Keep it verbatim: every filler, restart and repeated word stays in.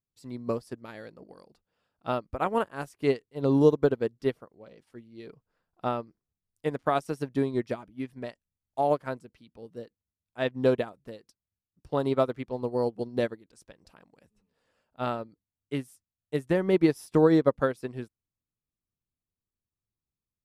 you most admire in the world. Um, but I want to ask it in a little bit of a different way for you. Um, in the process of doing your job, you've met all kinds of people that I have no doubt that plenty of other people in the world will never get to spend time with. Um, is is there maybe a story of a person who's